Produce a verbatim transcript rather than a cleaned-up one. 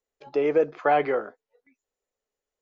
David Prager.